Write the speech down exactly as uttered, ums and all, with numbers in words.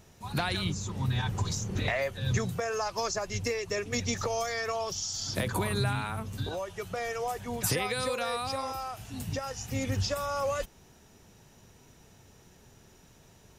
Dai. A queste, è eh, più bella cosa di te, del mitico Eros. È quella? Voglio bene, voglio un sicuro. Ciao, Justin, ciao.